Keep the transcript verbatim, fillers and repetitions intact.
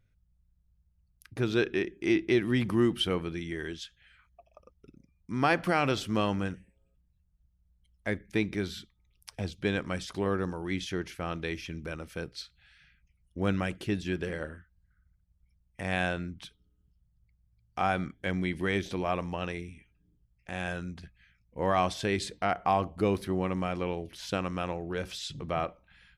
because it, it, it regroups over the years. My proudest moment, I think, is has been at my Scleroderma Research Foundation benefits, when my kids are there, and I'm and we've raised a lot of money, and or I'll say I'll go through one of my little sentimental riffs about